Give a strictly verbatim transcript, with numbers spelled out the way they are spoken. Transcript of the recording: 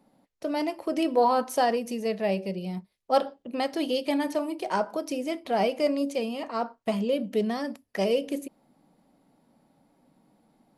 तो मैंने खुद ही बहुत सारी चीज़ें ट्राई करी हैं। और मैं तो ये कहना चाहूँगी कि आपको चीज़ें ट्राई करनी चाहिए। आप पहले बिना गए किसी